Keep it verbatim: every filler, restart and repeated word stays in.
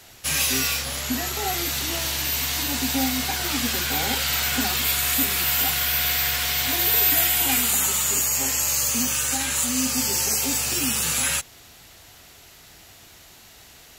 그런 사람이 있으면 친구도 좀 짱나게 되고 그럼 재밌죠. 당연히 그런 사람이 많을 수 있고 진짜 재미도 되고 웃기는 겁니다.